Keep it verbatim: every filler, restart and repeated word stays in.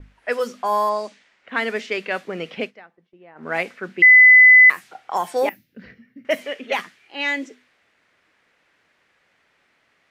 It was all kind of a shakeup when they kicked out the G M, right? For being yeah. awful. Yeah. yeah. And